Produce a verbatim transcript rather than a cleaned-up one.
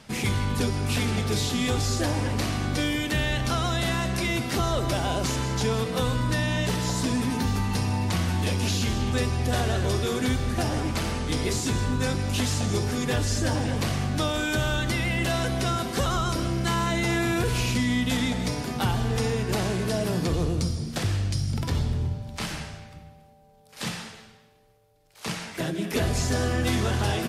ひとひとしよさ胸を焼き焦らす情熱抱きしめたら踊るかいイエスのキスをくださいもう二度とこんな夕日に会えないだろう髪飾りは